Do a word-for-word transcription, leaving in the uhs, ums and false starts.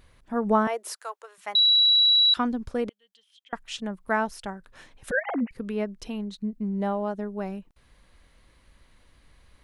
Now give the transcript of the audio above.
Her wide scope of vengeance contemplated the destruction of Graustark if her end could be obtained n- no other way.